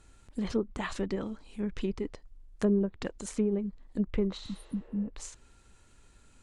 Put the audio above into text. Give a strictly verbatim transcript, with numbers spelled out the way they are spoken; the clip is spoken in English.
"Little daffodil," he repeated, then looked at the ceiling and pinched his lips.